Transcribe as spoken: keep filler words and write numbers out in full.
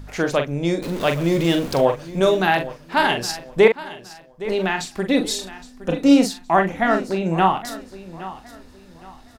like nu like Nudient or Nomad has. They're mass-produced, but these are inherently not.